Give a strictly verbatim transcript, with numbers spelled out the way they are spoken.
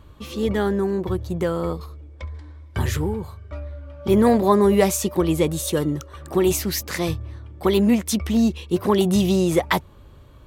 d'un nombre qui dort. Un jour, les nombres en ont eu assez qu'on les additionne, qu'on les soustrait, qu'on les multiplie et qu'on les divise à